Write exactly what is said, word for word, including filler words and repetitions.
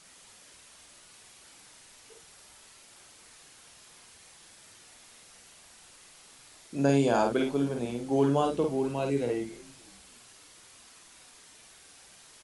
नहीं यार, बिल्कुल भी नहीं, गोलमाल तो गोलमाल ही रहेगी।